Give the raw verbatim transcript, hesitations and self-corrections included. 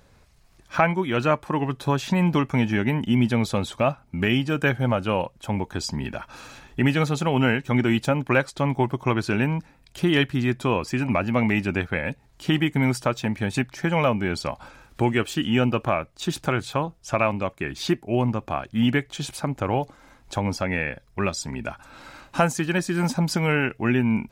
한국 여자 프로골프 신인 돌풍의 주역인 이미정 선수가 메이저 대회마저 정복했습니다. 이미정 선수는 오늘 경기도 이천 블랙스톤 골프클럽에서 열린 케이엘피지에이 투어 시즌 마지막 메이저 대회 케이비금융스타 챔피언십 최종 라운드에서 보기 없이 이 언더파 칠십 타를 쳐 사 라운드 합계 십오 언더파 이백칠십삼 타로 정상에 올랐습니다. 한 시즌에 시즌 삼 승을 올린